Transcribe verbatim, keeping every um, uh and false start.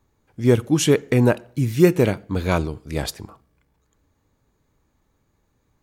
διαρκούσε ένα ιδιαίτερα μεγάλο διάστημα.